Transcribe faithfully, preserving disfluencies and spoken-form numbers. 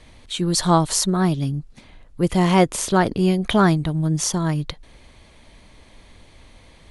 She was half smiling, with her head slightly inclined on one side.